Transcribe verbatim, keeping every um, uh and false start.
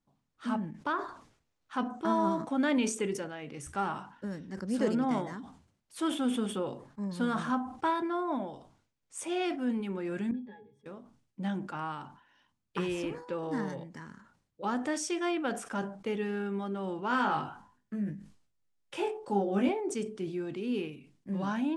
葉っうん。ぱ葉っぱをあ粉にしてるじゃないですか。あ、うん。なんかそ緑みたいな。の、そうそうそうそう。うんそのうんうん。葉っぱの成分にもよるみたいですよ。なんか、あ、そうえっなんと、だ。私が今使ってるものは、うん。結構オレンジっていうより、うん。ワイン